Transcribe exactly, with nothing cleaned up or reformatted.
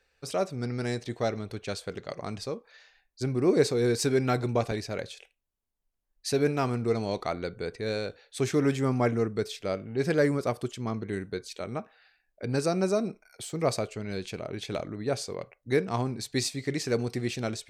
መስራት ምን ምን አይነት ሪኳየርመንቶች ያስፈልጋሉ አንድ ሰው ዝም ብሎ የስብዕና ግንባታ ሊሰራ ይችላል ስብዕና ምን እንደሆነ ማወቅ አለበት የሶሺዮሎጂ መማር ሊኖርበት ይችላል የተለያዩ መጻፍቶችን ማንበብ ሊኖርበት ይችላልና እነዛ እነዛን እሱን ራሳቸውን ይችላል ይችላሉ ብዬ አስባለሁ ግን አሁን ስፔሲፊካሊ ስለ ሞቲቬሽናል